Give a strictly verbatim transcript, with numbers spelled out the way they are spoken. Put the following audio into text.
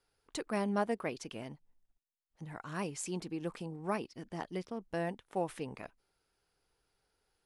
to Grandmother Great again, and her eyes seemed to be looking right at that little burnt forefinger.